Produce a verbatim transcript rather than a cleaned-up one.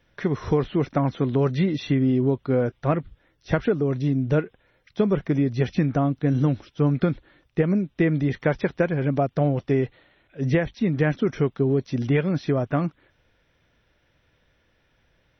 Kib Horsu Stansu Lorji Shivi Wok Tarp, Chapsha Lorji Dar, Zomberkili Jerchin Dank and Long Zomton, Temen Tem di Karchaktar Rembaton te Jeffchin Jansu Chok, which Liran Siwatang.